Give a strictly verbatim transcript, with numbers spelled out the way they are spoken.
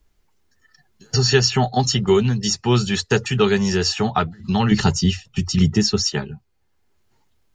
L'association Antigone dispose du statut d'organisation à but non lucratif d'utilité sociale.